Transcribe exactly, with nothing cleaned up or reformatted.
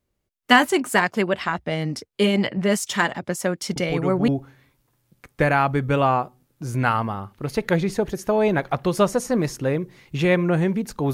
That's exactly what happened in this chat episode today, where we... která by byla známá. Prostě každý si ho představuje jinak. A to zase si myslím, že je mnohem víc kouzelné